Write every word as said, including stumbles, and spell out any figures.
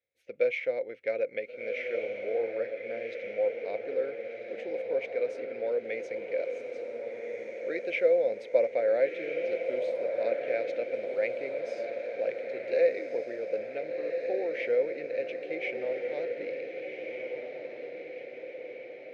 It's the best shot we've got at making the show more recognized and more popular, which will of course get us even more amazing guests. Rate the show on Spotify or iTunes. It boosts the podcast up in the rankings, like today, where we are the number four show in education on Podbean.